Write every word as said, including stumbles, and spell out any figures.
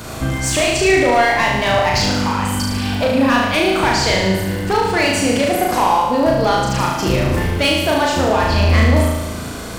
straight to your door at no extra cost. If you have any questions, feel free to give us a call. We would love to talk to you. Thanks so much for watching, and we'll